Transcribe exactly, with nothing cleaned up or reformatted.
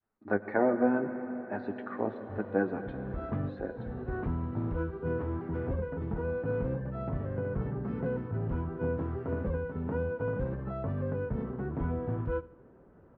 The caravan, as it crossed the desert, said,